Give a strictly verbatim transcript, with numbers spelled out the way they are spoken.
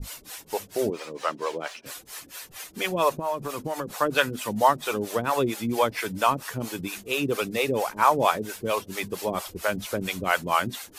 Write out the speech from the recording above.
before the November election. Meanwhile, following from the former president's remarks at a rally, the U S should not come to the aid of a NATO ally that fails to meet the bloc's defense spending guidelines.